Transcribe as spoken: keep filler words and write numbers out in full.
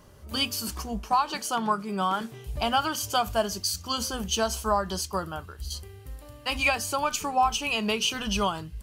leaks of cool projects I'm working on, and other stuff that is exclusive just for our Discord members. Thank you guys so much for watching, and make sure to join.